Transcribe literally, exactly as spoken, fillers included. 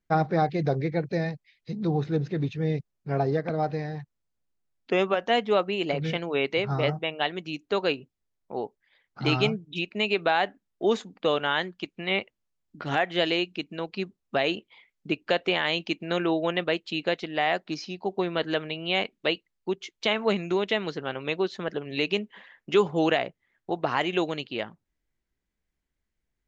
यहाँ पे आके दंगे करते हैं, हिंदू मुस्लिम्स के बीच में लड़ाइयाँ करवाते हैं। तुम्हें पता है जो अभी तुमने। इलेक्शन हुए थे वेस्ट हाँ। बंगाल में, जीत तो गई वो, लेकिन हाँ। जीतने के बाद उस दौरान कितने घर जले, कितनों की भाई दिक्कतें आई, कितनों लोगों ने भाई चीखा चिल्लाया, किसी को कोई मतलब नहीं है भाई। कुछ चाहे वो हिंदू हो चाहे मुसलमान हो, मेरे को उससे मतलब नहीं, लेकिन जो हो रहा है वो बाहरी लोगों ने किया।